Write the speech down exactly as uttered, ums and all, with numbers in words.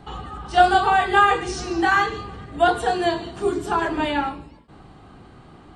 Canavarlar dişinden vatanı kurtarmaya.